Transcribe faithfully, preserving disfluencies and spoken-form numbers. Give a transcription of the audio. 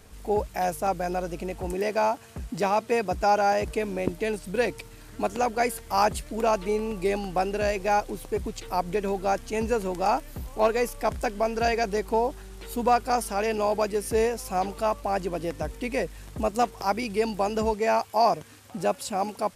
को ऐसा बैनर देखने को मिलेगा जहां पे बता रहा है कि मेंटेनेंस ब्रेक, मतलब गाइस आज पूरा दिन गेम बंद रहेगा, उस पर कुछ अपडेट होगा, चेंजेस होगा। और गाइस कब तक बंद रहेगा, देखो सुबह का साढ़े नौ बजे से शाम का पाँच बजे तक, ठीक है। मतलब अभी गेम बंद हो गया और जब शाम का